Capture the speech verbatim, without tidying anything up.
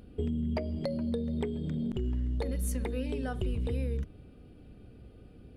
And it's a really lovely view.